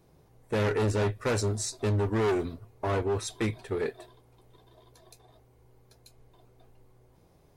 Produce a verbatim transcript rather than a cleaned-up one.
There is a presence in the room. I will speak to it.